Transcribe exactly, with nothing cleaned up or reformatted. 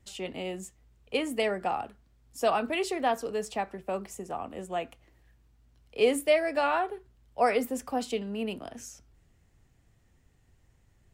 question is, is there a God? So I'm pretty sure that's what this chapter focuses on, is like, is there a God? Or is this question meaningless?